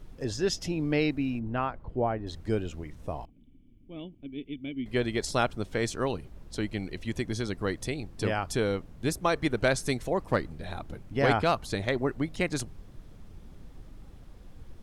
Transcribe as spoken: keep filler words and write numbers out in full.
is this team maybe not quite as good as we thought? Well, I mean, it may be good to get slapped in the face early. So you can, if you think this is a great team, to, yeah. to this might be the best thing for Creighton to happen. Yeah. Wake up, say, hey, we're, we can't just